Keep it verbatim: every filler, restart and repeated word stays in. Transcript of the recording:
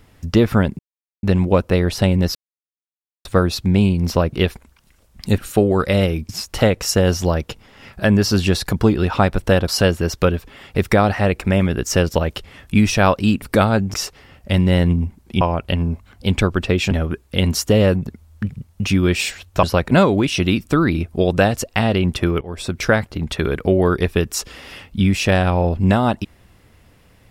different than what they are saying this verse means. Like if if four eggs, text says like, and this is just completely hypothetical, says this, but if, if God had a commandment that says like, you shall eat God's, and then thought and interpretation, you know, instead Jewish thoughts like, no, we should eat three. Well, that's adding to it or subtracting to it. Or if it's, you shall not eat,